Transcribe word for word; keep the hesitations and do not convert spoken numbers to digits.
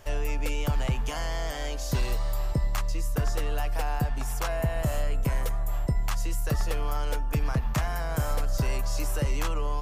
And we be on that gang shit. She said she like how I be swaggin'. She said she wanna be my down chick. She said you the